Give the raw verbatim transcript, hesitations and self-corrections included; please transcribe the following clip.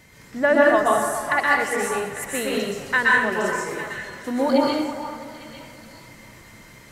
Low cost, accuracy, speed and quality. For more information